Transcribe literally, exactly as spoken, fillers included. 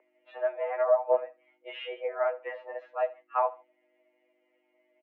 Is it a man or a woman? Is she here on business? Like, how